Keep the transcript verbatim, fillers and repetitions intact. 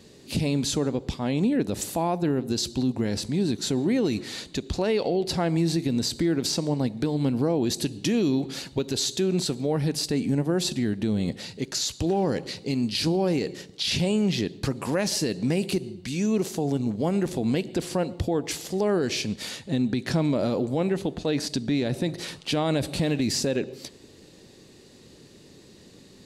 became sort of a pioneer, the father of this bluegrass music. So really, to play old-time music in the spirit of someone like Bill Monroe is to do what the students of Morehead State University are doing. Explore it, enjoy it, change it, progress it, make it beautiful and wonderful, make the front porch flourish and, and become a wonderful place to be. I think John F. Kennedy said it